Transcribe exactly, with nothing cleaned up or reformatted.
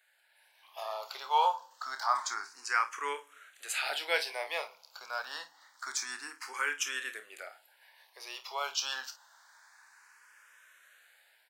아, 그리고 그 다음 주 이제 앞으로 이제 사 주가 지나면 그날이 그 주일이 부활주일이 됩니다. 그래서 이 부활주일